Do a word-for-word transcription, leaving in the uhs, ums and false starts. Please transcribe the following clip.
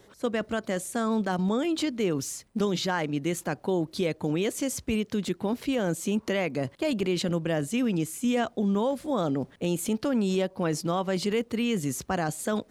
Sob a proteção da Mãe de Deus, Dom Jaime destacou que é com esse espírito de confiança e entrega que a Igreja no Brasil inicia o novo ano, em sintonia com as novas diretrizes para a ação